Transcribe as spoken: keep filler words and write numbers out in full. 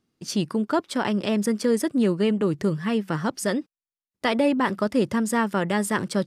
chỉ cung cấp cho anh em dân chơi rất nhiều game đổi thưởng hay và hấp dẫn. Tại đây bạn có thể tham gia vào đa dạng trò